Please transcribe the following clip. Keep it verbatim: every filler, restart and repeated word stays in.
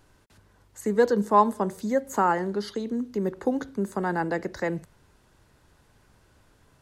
Sie wird in Form von vier Zahlen geschrieben, die mit Punkten voneinander getrennt sind.